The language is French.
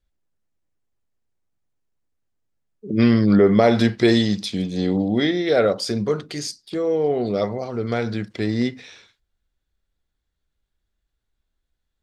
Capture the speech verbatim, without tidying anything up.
Hmm, le mal du pays, tu dis oui. Alors, c'est une bonne question. Avoir le mal du pays.